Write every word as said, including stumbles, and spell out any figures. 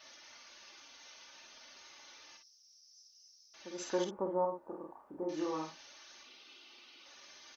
Расскажи, пожалуйста, как у тебя дела.